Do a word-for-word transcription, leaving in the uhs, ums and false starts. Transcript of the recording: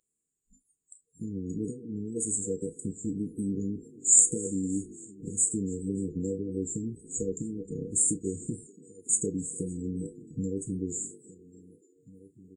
Um, this is like a completely even, steady, stream of living with no elevation. So I think like a super steady stream, melting this